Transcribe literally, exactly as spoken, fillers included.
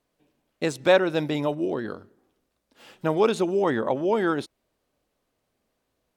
is better than being a warrior. Now, what is a warrior? A warrior is